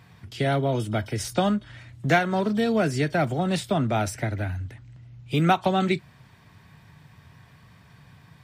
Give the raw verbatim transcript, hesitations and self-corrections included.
ترکیه و ازبکستان در مورد وضعیت افغانستان بحث کردند. این مقام امریکا